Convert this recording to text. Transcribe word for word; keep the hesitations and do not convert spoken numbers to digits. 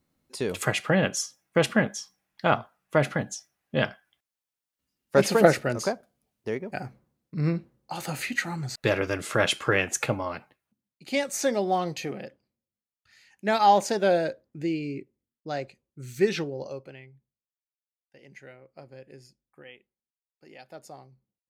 Two. Fresh Prince. Fresh Prince. Oh, Fresh Prince. Yeah. Fresh Prince. Fresh Prince. Okay. There you go. Yeah. Mm-hmm. Although Futurama's better than Fresh Prince. Come on. You can't sing along to it. No, I'll say the the like visual opening, the intro of it is great. But yeah, that song